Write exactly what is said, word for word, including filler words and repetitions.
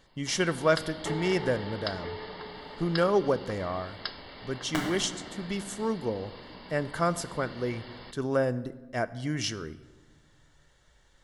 You should have left it to me then, madame, who know what they are, but you wished to be frugal and consequently to lend at usury.